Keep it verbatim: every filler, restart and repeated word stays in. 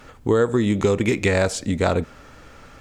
Wherever you go to get gas, you got to